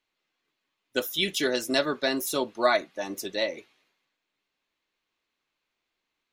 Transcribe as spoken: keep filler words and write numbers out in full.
The future has never been so bright than today.